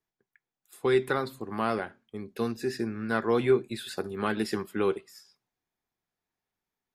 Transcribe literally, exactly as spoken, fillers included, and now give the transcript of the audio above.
Fue transformada entonces en un arroyo y sus animales en flores.